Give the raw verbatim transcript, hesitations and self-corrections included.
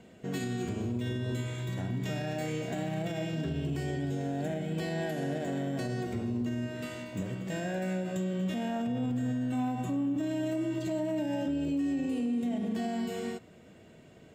sampai akhir hayatku. Bertahun-tahun aku mencari dan